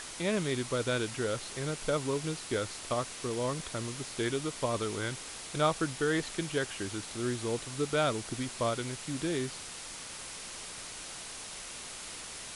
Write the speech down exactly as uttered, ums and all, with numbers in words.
Animated by that address, Anna Pavlovna's guests talked for a long time of the state of the fatherland, and offered various conjectures as to the result of the battle to be fought in a few days.